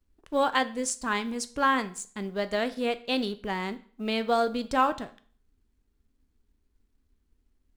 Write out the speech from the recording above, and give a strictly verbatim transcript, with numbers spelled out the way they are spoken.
For at this time his plans, and whether he had any plan, may well be doubted.